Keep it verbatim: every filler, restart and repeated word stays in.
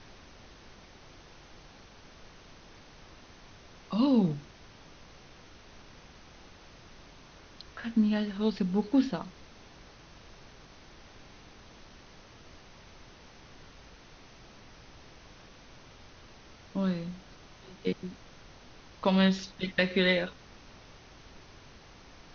Oh, quatre milliards d'euros, c'est beaucoup ça. Oui. Et quand même spectaculaire.